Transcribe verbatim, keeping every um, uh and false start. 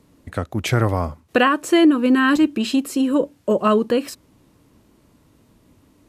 Kučerová. Práce novináře píšícího o autech.